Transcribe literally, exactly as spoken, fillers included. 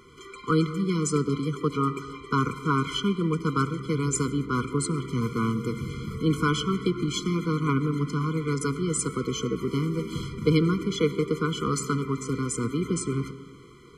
آیین‌های عزاداری خود را بر فرش‌های متبرک رضوی برگزار کردند. این فرش‌ها که بیشتر در حرم مطهر رضوی استفاده شده بودند، به همت شرکت فرش آستان قدس رضوی به صورت